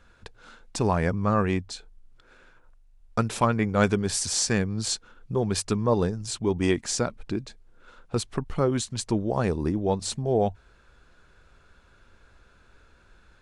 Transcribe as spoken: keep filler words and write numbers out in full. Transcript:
till I am married. And finding neither Mister Sims nor Mister Mullins will be accepted, has proposed Mister Wiley once more.